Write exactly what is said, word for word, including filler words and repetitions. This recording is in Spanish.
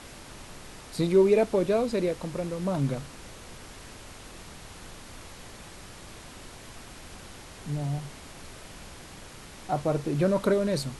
Si yo hubiera apoyado sería comprando manga. No. Aparte, yo no creo en eso.